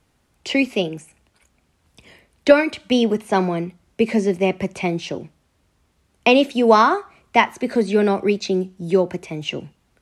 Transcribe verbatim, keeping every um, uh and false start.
Two things. Don't be with someone because of their potential. And if you are, that's because you're not reaching your potential.